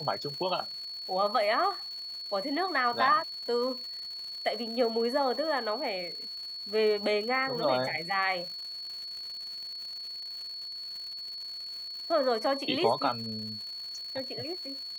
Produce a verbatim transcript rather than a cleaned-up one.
không phải Trung Quốc ạ. Ủa vậy á? Ủa thế nước nào ta? Dạ. Từ tại vì nhiều múi giờ tức là nó phải về bề ngang, Đúng nó phải rồi. trải dài. Thôi rồi cho chị Chỉ list có đi, cần cho chị list đi.